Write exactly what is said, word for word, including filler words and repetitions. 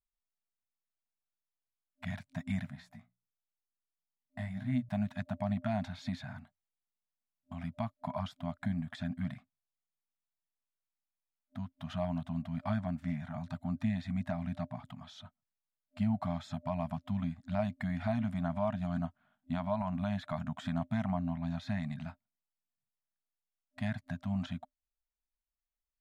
Kertte irvisti. Ei riittänyt, että pani päänsä sisään. Oli pakko astua kynnyksen yli. Tuttu sauna tuntui aivan vieraalta, kun tiesi, mitä oli tapahtumassa. Kiukaassa palava tuli läikyi häilyvinä varjoina ja valon leiskahduksina permannolla ja seinillä. Kertte tunsi,